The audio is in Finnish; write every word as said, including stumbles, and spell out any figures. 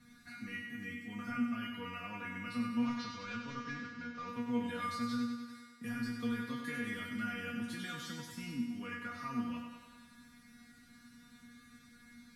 Niin, niin kun hän aikoinaan oli, niin mä sanoin, että maksa sua ja korotin yhdeltä autokoulun ja maksan sen. Ja hän sitten oli, että okei ja näin. Mutta sillä ei ollut semmoista hinkua eikä halua